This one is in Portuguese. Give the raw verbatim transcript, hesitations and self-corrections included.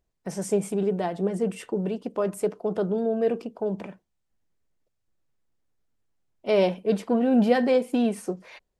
essa sensibilidade, mas eu descobri que pode ser por conta do número que compra. É, eu descobri um dia desse isso.